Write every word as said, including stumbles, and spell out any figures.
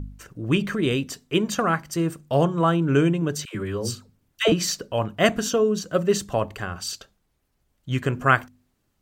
we create interactive online learning materials based on episodes of this podcast. You can practice